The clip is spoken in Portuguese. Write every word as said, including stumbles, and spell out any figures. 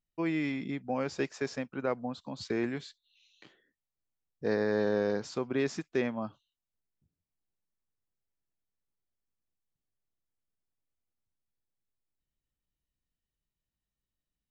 e, e bom, eu sei que você sempre dá bons conselhos é, sobre esse tema.